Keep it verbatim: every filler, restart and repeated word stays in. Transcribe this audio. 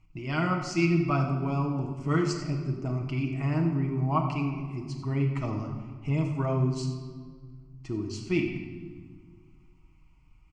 The Arab seated by the well looked first at the donkey and, remarking its gray color, half rose to his feet.